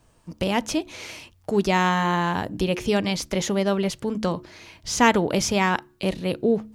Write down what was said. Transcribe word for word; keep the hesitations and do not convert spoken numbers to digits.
ph, cuya dirección es doble u doble u doble u punto saru, S A R U,